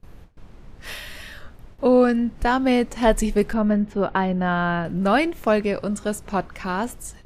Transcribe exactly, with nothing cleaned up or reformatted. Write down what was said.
Und damit herzlich willkommen zu einer neuen Folge unseres Podcasts